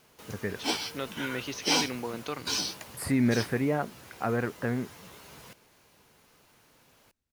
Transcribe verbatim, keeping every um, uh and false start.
¿Te refieres? No, me dijiste que no tiene un buen entorno. Sí, me refería... A ver, también...